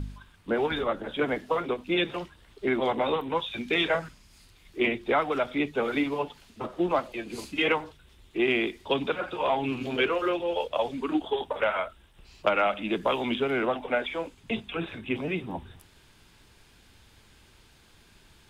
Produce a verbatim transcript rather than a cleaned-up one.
me voy de vacaciones cuando quiero, el gobernador no se entera, este, hago la fiesta de olivos, vacuno a quien yo quiero, eh, contrato a un numerólogo, a un brujo para, para y le pago millones del Banco Nación. Esto es el kirchnerismo.